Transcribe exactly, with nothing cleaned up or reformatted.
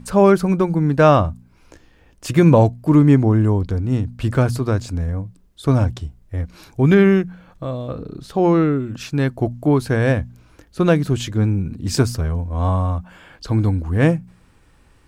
서울 성동구입니다. 지금 먹구름이 몰려오더니 비가 쏟아지네요. 소나기. 예. 오늘 어, 서울 시내 곳곳에 소나기 소식은 있었어요. 아, 성동구에